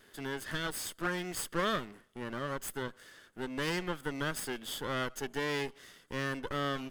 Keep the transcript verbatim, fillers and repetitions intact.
Is has spring sprung, you know, that's the the name of the message uh, today, and um,